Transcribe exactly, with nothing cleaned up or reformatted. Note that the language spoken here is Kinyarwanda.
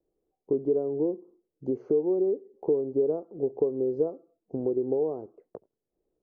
kugira ngo gishobore kongera gukomeza umurimo wacyo.